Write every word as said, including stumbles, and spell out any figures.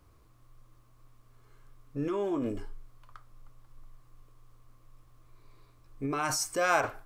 نون. مصدر